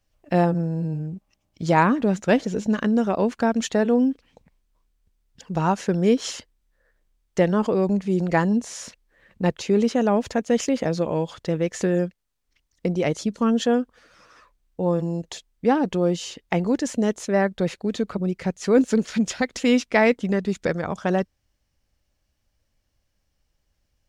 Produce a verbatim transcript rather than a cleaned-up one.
Ähm, ja, du hast recht, es ist eine andere Aufgabenstellung. War für mich dennoch irgendwie ein ganz natürlicher Lauf tatsächlich, also auch der Wechsel in die I T-Branche. Und ja, durch ein gutes Netzwerk, durch gute Kommunikations- und Kontaktfähigkeit, die natürlich bei mir auch relativ